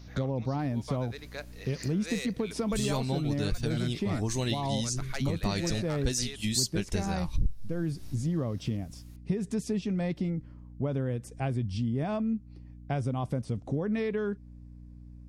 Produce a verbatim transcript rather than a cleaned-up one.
Bill O'Brien. So at least if you put somebody else in there, there's a chance. While par exemple Basilius, Balthazar. There's zero chance. His decision making, whether it's as a G M, as an offensive coordinator,